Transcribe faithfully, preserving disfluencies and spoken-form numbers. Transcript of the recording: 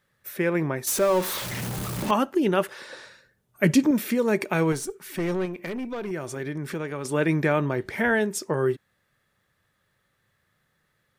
failing myself. Oddly enough, I didn't feel like I was failing anybody else. I didn't feel like I was letting down my parents or